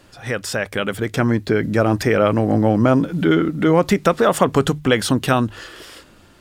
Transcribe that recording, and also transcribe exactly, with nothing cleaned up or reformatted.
helt säkrade, för det kan vi inte garantera någon gång. Men du, du har tittat i alla fall på ett upplägg som kan